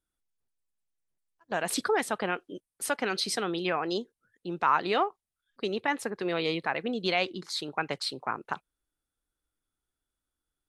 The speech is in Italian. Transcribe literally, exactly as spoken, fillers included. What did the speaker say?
Allora, siccome so che non, so che non ci sono milioni in palio, quindi penso che tu mi voglia aiutare, quindi direi il cinquanta e cinquanta.